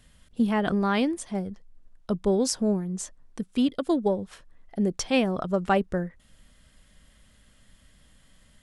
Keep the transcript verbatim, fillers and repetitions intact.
He had a lion's head, a bull's horns, the feet of a wolf, and the tail of a viper.